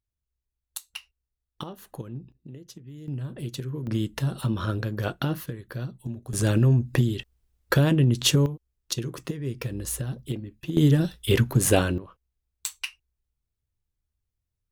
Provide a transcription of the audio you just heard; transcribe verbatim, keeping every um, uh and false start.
AFCON n'ekibiina ekirikugaita amahanga ga Africa omu kuzaana omupiira kandi nikyo kirikutebeekanisa emipiira erikuzaanwa.